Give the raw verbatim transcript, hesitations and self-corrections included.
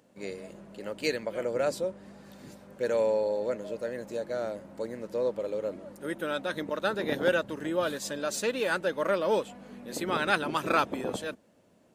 Que, que no quieren bajar los brazos, pero bueno, yo también estoy acá poniendo todo para lograrlo. Tuviste una ventaja importante que es ver a tus rivales en la serie antes de correr la voz, y encima ganás la más rápida, o sea...